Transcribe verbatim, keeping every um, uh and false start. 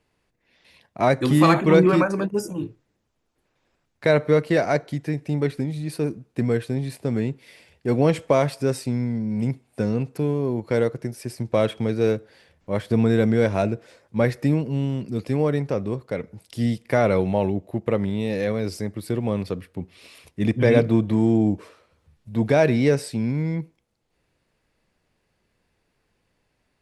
Eu ouvi Aqui, falar que por no Rio é aqui, mais ou menos assim. cara, pior que aqui tem, tem bastante disso, tem bastante disso também. Em algumas partes, assim, nem tanto. O carioca tenta ser simpático, mas é, eu acho de maneira meio errada. Mas tem um, um- eu tenho um orientador, cara, que, cara, o maluco, pra mim, é, é um exemplo de ser humano, sabe? Tipo, ele pega Uhum. do, do, do gari, assim.